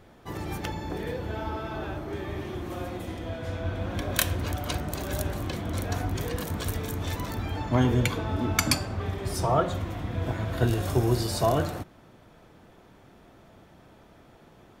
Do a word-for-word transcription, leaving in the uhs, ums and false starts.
ما يبي الصاج، راح نخلي الخبز الصاج.